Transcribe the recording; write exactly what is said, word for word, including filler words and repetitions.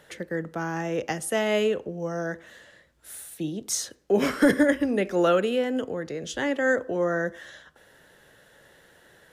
triggered by S A or Feet or Nickelodeon or Dan Schneider or